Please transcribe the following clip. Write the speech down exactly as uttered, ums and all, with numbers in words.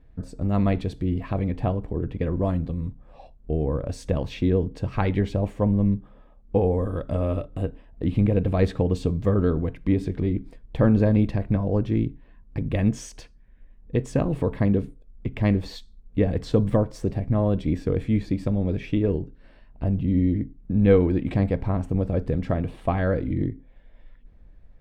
And that might just be having a teleporter to get around them, or a stealth shield to hide yourself from them, or uh, a, you can get a device called a subverter, which basically turns any technology against itself, or kind of it kind of yeah it subverts the technology. So if you see someone with a shield and you know that you can't get past them without them trying to fire at you,